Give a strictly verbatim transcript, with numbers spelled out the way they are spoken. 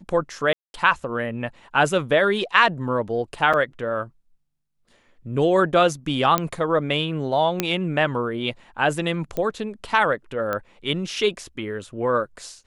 portray Catherine as a very admirable character. Nor does Bianca remain long in memory as an important character in Shakespeare's works.